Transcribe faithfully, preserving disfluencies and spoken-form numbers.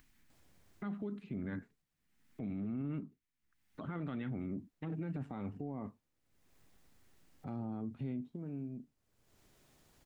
ถ้าพูดถึงนะผมถ้าเป็นตอนเนี้ยผมน่าน่าจะฟังพวกเอ่อเพลงที่มัน